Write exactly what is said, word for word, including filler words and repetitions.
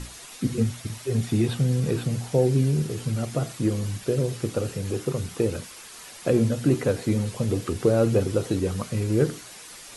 Y en, en sí es un, es un hobby, es una pasión, pero que trasciende fronteras. Hay una aplicación, cuando tú puedas verla, se llama Ever,